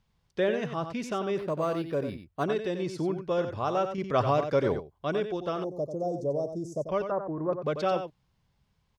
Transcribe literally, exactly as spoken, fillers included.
તેણે હાથી સામે સવારી કરી અને તેની સૂંઢ પર ભાલાથી પ્રહાર કર્યો અને પોતાનો કચડાઈ જવાથી સફળતાપૂર્વક બચાવ